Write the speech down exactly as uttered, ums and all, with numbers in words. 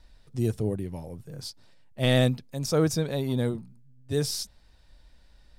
the authority of all of this. And and so it's, you know, this